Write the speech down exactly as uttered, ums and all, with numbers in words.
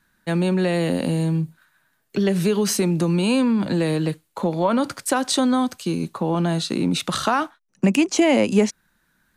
ימים לווירוסים דומים, לקורונות קצת שונות, כי קורונה היא משפחה. נגיד שיש